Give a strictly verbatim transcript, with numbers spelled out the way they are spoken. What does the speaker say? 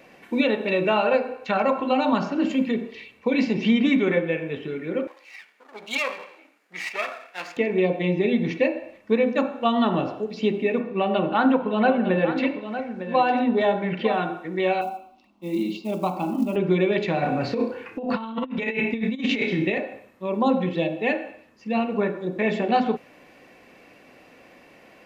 Bu yönetmene dağılarak çağrı kullanamazsınız çünkü polisin fiili görevlerinde söylüyorum. Diğer güçler, asker veya benzeri güçler görevde kullanılamaz. Polis yetkileri kullanılamaz. Ancak kullanabilmeleri Ancak için kullanabilmeleri valinin veya mülki amirin veya e, İçişleri Bakanı'nın onları göreve çağırması, bu kanunun gerektirdiği şekilde normal düzende silahlı kuvvetleri personel